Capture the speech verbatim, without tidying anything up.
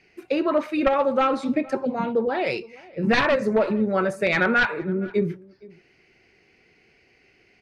able to feed all the dogs you picked up along the way. That is what you want to say. And I'm not... If,